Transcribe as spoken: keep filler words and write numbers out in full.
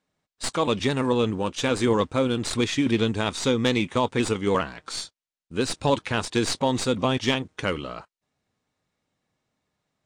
Scholar General, and watch as your opponents wish you didn't have so many copies of your axe. This podcast is sponsored by Jank Cola.